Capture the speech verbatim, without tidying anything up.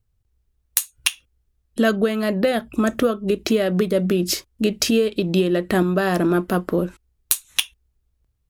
Lagweng adek ma twakgi tye abic abic gitye idye latambara ma papul.